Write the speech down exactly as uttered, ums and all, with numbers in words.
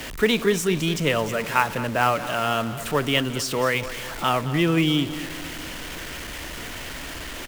Pretty grisly details that happen about um, toward the end of the story. Uh, really